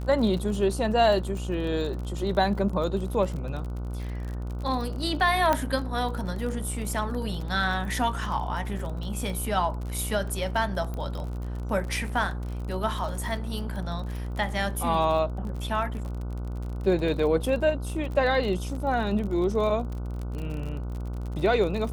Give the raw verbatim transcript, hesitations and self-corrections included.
那你就是现在就是就是一般跟朋友都去做什么呢？嗯，一般要是跟朋友可能就是去像露营啊、烧烤啊这种明显需要需要结伴的活动，或者吃饭，有个好的餐厅，可能大家要聚聊天儿这种。对对对，我觉得去大家一起吃饭，就比如说，嗯，比较有那个